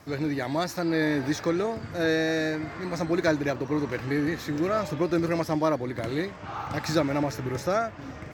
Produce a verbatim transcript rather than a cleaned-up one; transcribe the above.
Το παιχνίδι για μας ήταν δύσκολο. Ε, ήμασταν πολύ καλύτεροι από το πρώτο παιχνίδι. Σίγουρα στο πρώτο ημίχρονο ήμασταν πάρα πολύ καλοί. Αξίζαμε να είμαστε μπροστά.